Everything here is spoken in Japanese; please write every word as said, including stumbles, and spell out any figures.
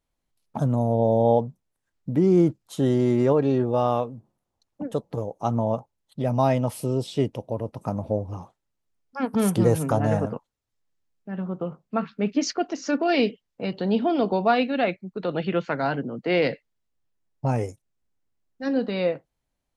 あのービーチよりは、うん、ちょっと、あの、山あいの涼しいところとかの方がうん、うん、好きですうん、うん、かね。なるほど。なるほど。まあ、メキシコってすごい、えっと、日本のごばいぐらい国土の広さがあるので、はい。なので、